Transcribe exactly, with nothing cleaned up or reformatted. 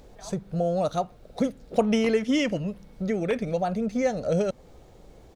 สิบโมงเหรอครับคุยพอดีเลยพี่ผมอยู่ได้ถึงประมาณเที่ยงเออ